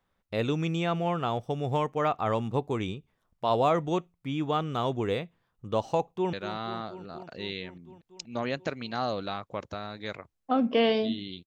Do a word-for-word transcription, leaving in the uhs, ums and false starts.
এলুমিনিয়ামৰ নাওসমূহৰ পৰা আৰম্ভ কৰি powerboat P one নাওবোৰে দশকটোৰ Era la- eh, no habían terminado la Cuarta Guerra Ok. y